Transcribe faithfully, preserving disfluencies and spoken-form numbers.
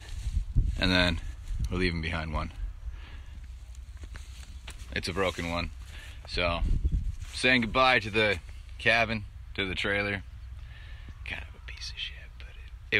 and then we're leaving behind one. It's a broken one. So, saying goodbye to the cabin, to the trailer. Kind of a piece of shit, but it, it